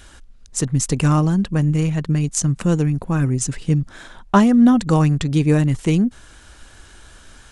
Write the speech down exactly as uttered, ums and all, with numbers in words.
said Mister Garland, when they had made some further inquiries of him. "I am not going to give you anything."